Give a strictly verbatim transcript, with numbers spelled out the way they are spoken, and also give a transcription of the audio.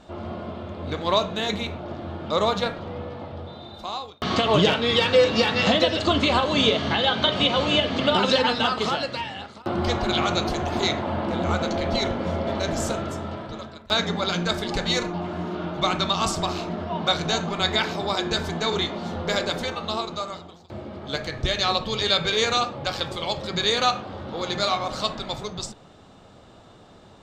لمراد ناجي. روجر فاول. يعني يعني يعني هنا بتكون في هويه، على الاقل في هويه اللاعب يلعب كثر العدد في الدحيل، العدد كثير من نادي السد. ناجم والهداف الكبير بعدما اصبح بغداد بنجاح هو هداف الدوري بهدفين النهارده رغم الخطوط. لكن تاني على طول الى بريرا، داخل في العمق بريرا هو اللي بيلعب على الخط المفروض بس